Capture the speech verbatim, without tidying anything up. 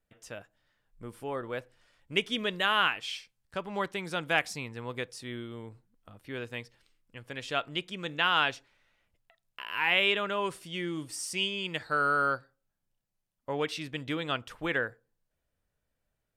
to move forward with. Nicki Minaj. A couple more things on vaccines, and we'll get to a few other things and finish up. Nicki Minaj, I don't know if you've seen her or what she's been doing on Twitter.